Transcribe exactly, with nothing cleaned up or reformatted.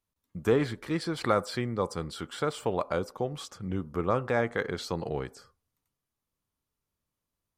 Deze crisis laat zien dat een succesvolle uitkomst nu belangrijker is dan ooit.